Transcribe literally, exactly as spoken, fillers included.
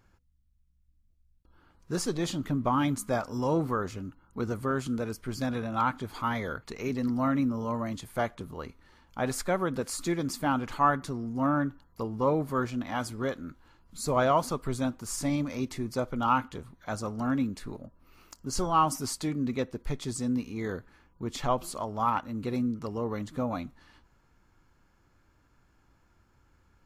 This edition combines that low version with a version that is presented an octave higher to aid in learning the low range effectively. I discovered that students found it hard to learn the low version as written, so I also present the same etudes up an octave as a learning tool. This allows the student to get the pitches in the ear, which helps a lot in getting the low range going.